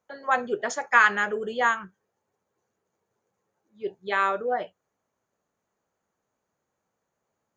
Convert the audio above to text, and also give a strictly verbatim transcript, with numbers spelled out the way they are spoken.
เป็นวันหยุดราชการนะรู้หรือยังหยุดยาวด้วย